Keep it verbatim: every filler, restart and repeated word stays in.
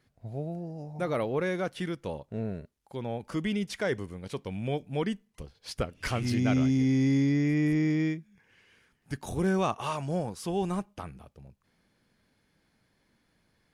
おだから俺が着ると、うん、この首に近い部分がちょっとももりっとした感じになるわけ。へー。でこれはああもうそうなったんだと思って。